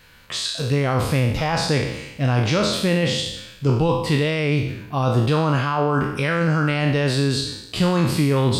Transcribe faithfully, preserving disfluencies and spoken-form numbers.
They are fantastic. And I just finished the book today, uh, the Dylan Howard, Aaron Hernandez's Killing Fields.